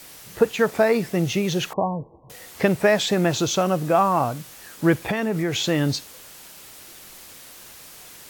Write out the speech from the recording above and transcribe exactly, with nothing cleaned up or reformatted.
Put your faith in Jesus Christ. Confess Him as the Son of God. Repent of your sins.